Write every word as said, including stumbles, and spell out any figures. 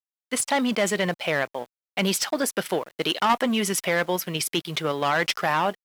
This time he does it in a parable, and he's told us before that he often uses parables when he's speaking to a large crowd,